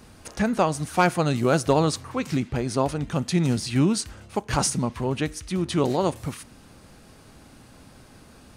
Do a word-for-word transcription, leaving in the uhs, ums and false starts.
ten thousand five hundred U S dollars quickly pays off in continuous use for customer projects due to a lot of performance